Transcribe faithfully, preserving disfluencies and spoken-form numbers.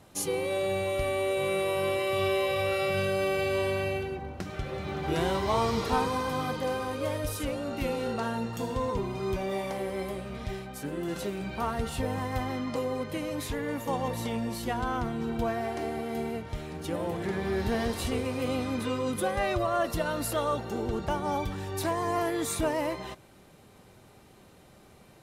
心，远望他的眼，心底满苦泪，此情盘旋不定，是否心相违？旧日的情如醉，我将守护到沉睡。